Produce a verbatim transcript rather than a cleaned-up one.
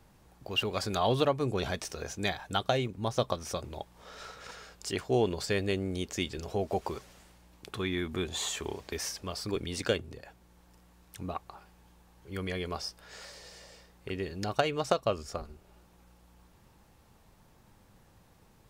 ご紹介するのは青空文庫に入ってたですね、中井正和さんの地方の青年についての報告という文章です。まあすごい短いんで、まあ読み上げます。で、中井正和さん